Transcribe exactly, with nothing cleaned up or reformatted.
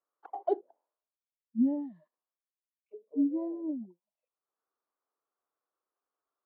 ねえ、すごい。